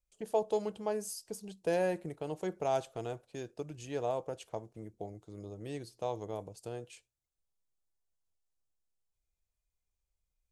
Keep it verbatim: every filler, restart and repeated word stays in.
Acho que faltou muito mais questão de técnica, não foi prática, né? Porque todo dia lá eu praticava ping-pong com os meus amigos e tal, jogava bastante.